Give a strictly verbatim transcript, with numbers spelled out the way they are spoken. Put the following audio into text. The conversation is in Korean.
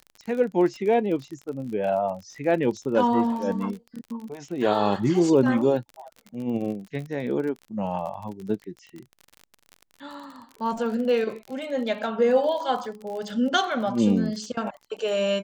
책을 볼 시간이 없이 쓰는 거야. 시간이 없어가 세 아. 시간이. 그래서 '야 세 미국은 시간? 이거 음 굉장히 어렵구나.' 하고 느꼈지. 맞아요. 근데 우리는 약간 외워 가지고 정답을 음. 맞추는 시험에 되게